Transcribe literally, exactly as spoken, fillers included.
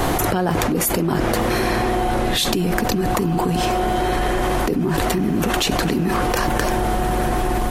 Palatul estemat știe cât mă tângui de moartea nenorocitului meu tată.